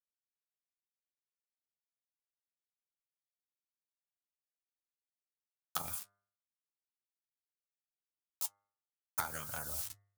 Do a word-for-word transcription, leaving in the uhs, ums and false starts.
À. À, rồi, à, rồi.